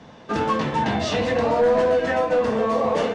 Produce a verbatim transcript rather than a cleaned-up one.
She can hold down the road.